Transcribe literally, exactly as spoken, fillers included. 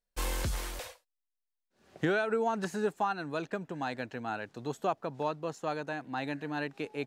Yo everyone, this is Irfan and welcome to My Country Marriott। तो दोस्तों आपका बहुत बहुत स्वागत है माई कंट्री मैरिट के एक